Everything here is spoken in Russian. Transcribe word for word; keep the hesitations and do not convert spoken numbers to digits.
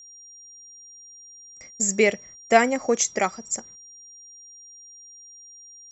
сбер таня хочет трахаться